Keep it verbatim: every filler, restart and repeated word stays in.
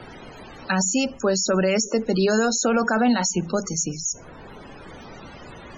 Así pues, sobre este período solo caben las hipótesis.